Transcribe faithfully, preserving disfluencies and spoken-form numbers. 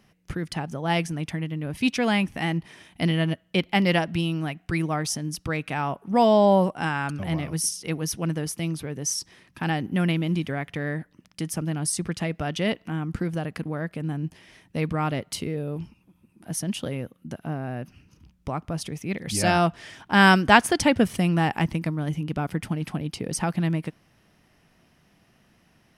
proved to have the legs, and they turned it into a feature length, and and it it ended up being like Brie Larson's breakout role. Um, oh, and wow. it was it was one of those things where this kind of no name indie director did something on a super tight budget, um, proved that it could work, and then they brought it to essentially the uh, blockbuster theaters. Yeah. So um, that's the type of thing that I think I'm really thinking about for twenty twenty-two is how can I make a